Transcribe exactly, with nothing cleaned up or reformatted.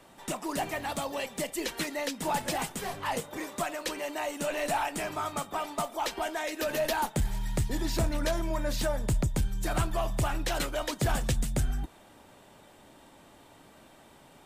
Tokulaka na bawede chipine ngwata Ai pimpane mwine na ilolela Ne mama pamba kwapa na ilolela Idishani ulei mwene shani Chabango panka lube muchani